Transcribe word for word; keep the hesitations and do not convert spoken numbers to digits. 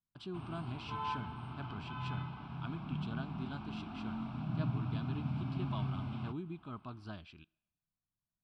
ताचे उपरांत हें शिक्षण हें प्रशिक्षण आमी टिचरांक दिलां तें शिक्षण त्या भुरग्यां मेरेन कितलें पावलां हेंवूय बी कळपाक जाय आशिल्लें.